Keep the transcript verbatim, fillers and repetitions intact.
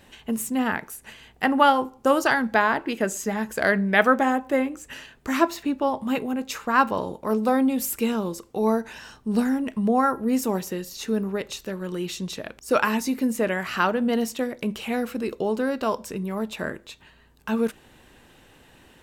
and snacks. And while those aren't bad because snacks are never bad things, perhaps people might want to travel or learn new skills or learn more resources to enrich their relationship. So as you consider how to minister and care for the older adults in your church, I would